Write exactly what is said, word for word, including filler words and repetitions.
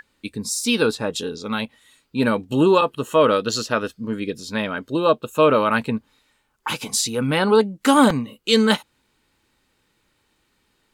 You can see those hedges. And I, you know, blew up the photo. This is how this movie gets its name. I blew up the photo, and I can, I can see a man with a gun in the